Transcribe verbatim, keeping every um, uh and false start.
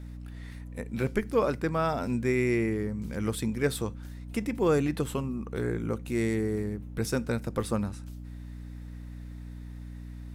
Respecto al tema de los ingresos, ¿qué tipo de delitos son eh, los que presentan estas personas?